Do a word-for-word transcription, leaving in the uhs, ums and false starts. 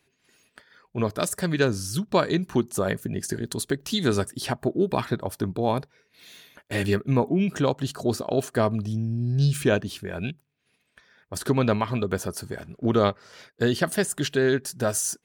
Und auch das kann wieder super Input sein für die nächste Retrospektive. Du sagst, ich habe beobachtet auf dem Board, äh, wir haben immer unglaublich große Aufgaben, die nie fertig werden. Was können wir da machen, um da besser zu werden? Oder äh, ich habe festgestellt, dass